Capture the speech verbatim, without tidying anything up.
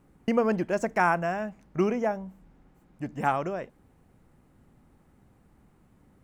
นี่มันมันหยุดราชการนะรู้หรือยังหยุดยาวด้วย